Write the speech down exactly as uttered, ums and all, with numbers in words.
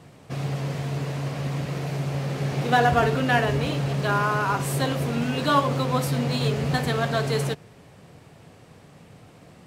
ఇవాళ పడుకున్నాడండి. ఇంకా అస్సలు ఫుల్గా ఉడకపోస్తుంది, ఎంత చెమట వచ్చేస్తుంది.